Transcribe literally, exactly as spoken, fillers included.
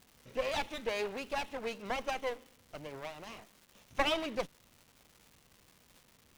day after day, week after week, month after, and they ran out. Finally, the